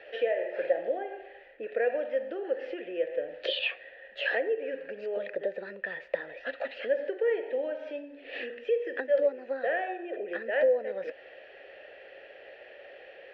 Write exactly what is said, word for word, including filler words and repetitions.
возвращаются домой и проводят дома все лето. Тише. Они бьют гнезда. Сколько до звонка осталось? Откуда я? Наступает осень, и птицы Антонова. целыми стаями улетают. Антонова.